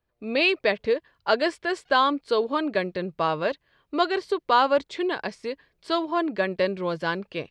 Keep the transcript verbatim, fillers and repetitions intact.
مئی پیٹھٕ اگستس تام ژۄوہن گنٹن پاور مگر سُہ پاور چھُنہٕ اسہِ ژۄوہن گنٹن روزان کینٛہہ۔